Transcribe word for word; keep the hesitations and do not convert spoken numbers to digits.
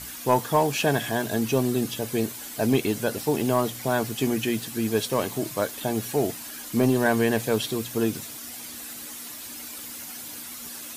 While Kyle Shanahan and John Lynch have been admitted that the forty-niners plan for Jimmy G to be their starting quarterback came forth, many around the N F L still to believe the